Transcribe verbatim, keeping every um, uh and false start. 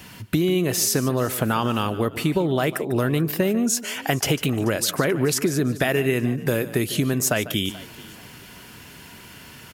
being a similar phenomenon where people like learning things and taking risk, right? Risk is embedded in the, the human psyche.